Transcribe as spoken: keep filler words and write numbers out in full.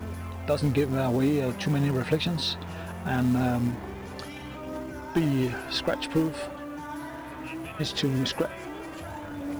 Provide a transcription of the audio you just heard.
doesn't give away uh, too many reflections, and um, be scratch proof. It's to scratch